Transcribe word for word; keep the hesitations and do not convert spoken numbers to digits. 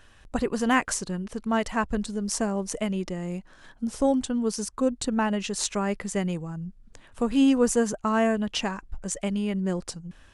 But it was an accident that might happen to themselves any day, and Thornton was as good to manage a strike as anyone, for he was as iron a chap as any in Milton.